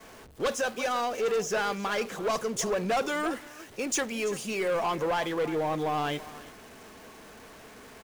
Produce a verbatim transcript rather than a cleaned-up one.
What's up, y'all? It is uh, Mike. Welcome to another interview here on Variety Radio Online.